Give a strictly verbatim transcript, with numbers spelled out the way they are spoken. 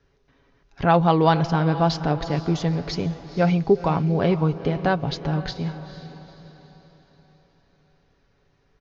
Rauhan luona saamme vastauksia kysymyksiin, joihin kukaan muu ei voi tietää vastauksia.